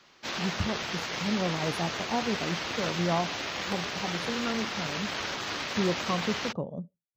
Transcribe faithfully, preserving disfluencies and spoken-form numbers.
you can't just generalize that to everybody. Sure, we all have, have the same amount of time to accomplish a goal.